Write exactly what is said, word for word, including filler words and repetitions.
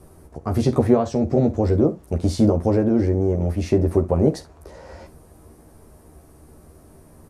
un fichier de configuration pour mon projet deux. Donc ici, dans projet deux, j'ai mis mon fichier default.mix.